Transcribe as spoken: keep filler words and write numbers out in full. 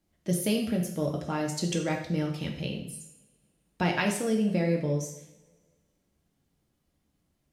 The same principle applies to direct mail campaigns. By isolating variables